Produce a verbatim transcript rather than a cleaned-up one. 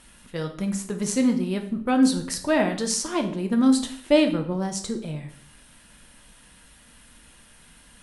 Phil thinks the vicinity of Brunswick Square decidedly the most favourable as to air.